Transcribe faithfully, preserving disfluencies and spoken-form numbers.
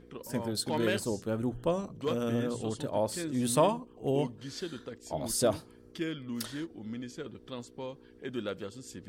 Så tenkte vi skulle bevege oss over på Europa, uh, over til As- U S A og Asia. Qui est logé au ministère de Transport et de l'Aviation civile.